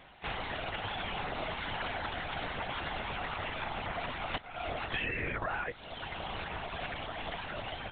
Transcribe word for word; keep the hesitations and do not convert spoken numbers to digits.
Yeah, right.